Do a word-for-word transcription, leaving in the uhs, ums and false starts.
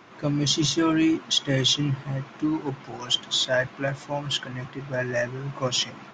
Kamishishiori Station had two opposed side platforms connected by level crossing.